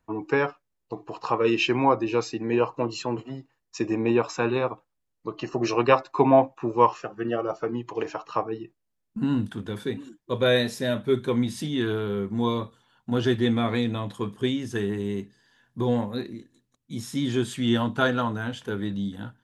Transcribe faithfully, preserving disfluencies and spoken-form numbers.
mon père. Donc pour travailler chez moi, déjà, c'est une meilleure condition de vie, c'est des meilleurs salaires. Donc il faut que je regarde comment pouvoir faire venir la famille pour les faire travailler. Hmm, tout à fait. Oh ben, c'est un peu comme ici. euh, moi, moi j'ai démarré une entreprise et bon, euh, ici je suis en Thaïlande, hein, je t'avais dit, hein.